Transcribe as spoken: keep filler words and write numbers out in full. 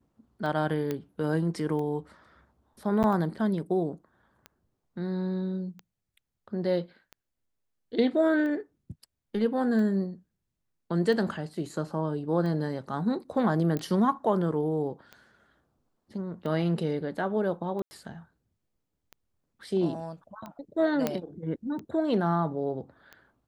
나라를 여행지로 선호하는 편이고, 음, 근데 일본, 일본은 언제든 갈 수 있어서 이번에는 약간 홍콩 아니면 중화권으로 생- 여행 계획을 짜보려고 하고 있어요. 혹시 어, 홍콩에, 네. 홍콩이나 뭐